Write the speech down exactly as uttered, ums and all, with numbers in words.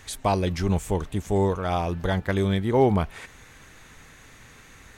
spalla e Juno quarantaquattro al Brancaleone di Roma.